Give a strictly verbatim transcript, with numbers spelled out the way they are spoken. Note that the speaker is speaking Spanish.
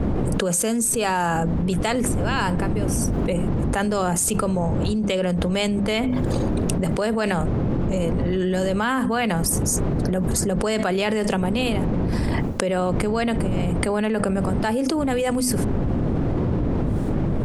tu esencia vital se va. En cambio, eh, estando así como íntegro en tu mente, después, bueno, eh, lo demás, bueno, lo, lo puede paliar de otra manera. Pero qué bueno que qué bueno lo que me contás. Y él tuvo una vida muy sufrida.